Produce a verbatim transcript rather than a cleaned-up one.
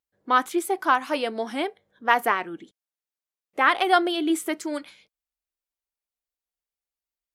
ماتریس کارهای مهم و ضروری. در ادامه لیستتون